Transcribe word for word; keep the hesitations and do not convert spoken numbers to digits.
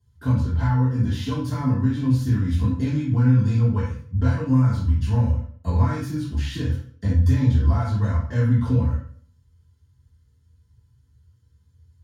comes the power in the Showtime original series from Emmy winner Lena Waithe. Battle lines will be drawn, alliances will shift, and danger lies around every corner.